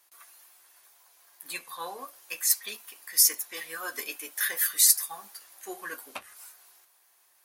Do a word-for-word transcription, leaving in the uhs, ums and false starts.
Dubrow explique que cette période était très frustrante pour le groupe.